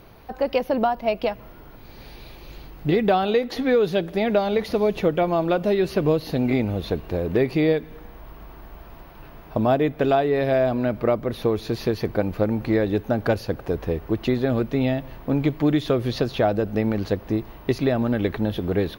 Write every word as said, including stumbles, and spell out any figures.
आपका क्या असल बात है क्या? जी डॉन लीक्स भी हो सकती हैं। डॉन लीक्स तो बहुत छोटा मामला था, ये उससे बहुत संगीन हो सकता है। देखिए हमारी इत्तला ये है, हमने प्रॉपर सोर्सेज से इसे कन्फर्म किया जितना कर सकते थे। कुछ चीज़ें होती हैं उनकी पूरी सौ फीसद शहादत नहीं मिल सकती, इसलिए हम उन्हें लिखने से गुरेज